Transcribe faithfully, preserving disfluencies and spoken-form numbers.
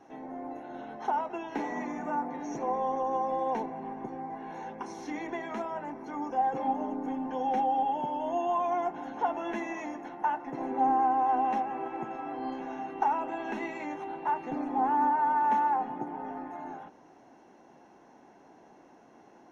I believe I can soar. I see me running through that open door. I believe I can fly. I believe I can fly.